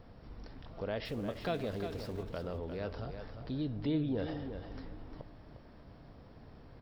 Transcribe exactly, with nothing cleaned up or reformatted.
कुरैश मक्का के यहाँ ये तसव्वुर पैदा हो गया था कि ये देवियाँ हैं।